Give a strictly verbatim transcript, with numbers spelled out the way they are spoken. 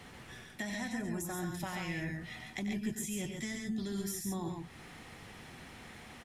The heather was on fire, and you could see a thin blue smoke.